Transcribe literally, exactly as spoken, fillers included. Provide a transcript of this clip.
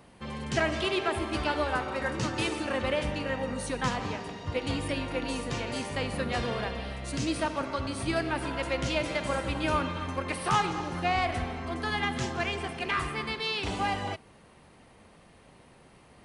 Tranquila y pacificadora, pero al mismo tiempo irreverente y revolucionaria, feliz e infeliz, idealista y soñadora, sumisa por condición, más independiente por opinión, porque soy mujer, con todas las incoherencias que nacen de mí, fuerte.